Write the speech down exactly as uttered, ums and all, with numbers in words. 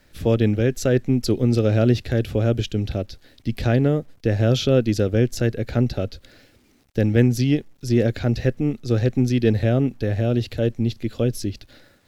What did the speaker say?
vor den Weltzeiten zu unserer Herrlichkeit vorherbestimmt hat, die keiner der Herrscher dieser Weltzeit erkannt hat. Denn wenn sie sie erkannt hätten, so hätten sie den Herrn der Herrlichkeit nicht gekreuzigt.